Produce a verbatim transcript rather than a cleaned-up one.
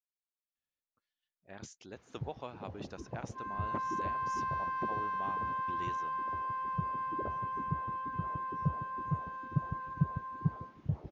Erst letzte Woche habe ich das erste Mal Sams von Paul Maar gelesen.